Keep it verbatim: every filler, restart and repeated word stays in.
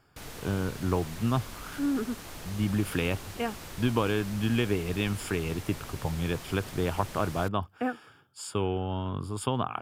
uh, loddene, de blir flere. Ja. Du bare, du leverer inn flere tippekuponger rett og slett ved hardt arbeid da. Ja. Så, så sånn er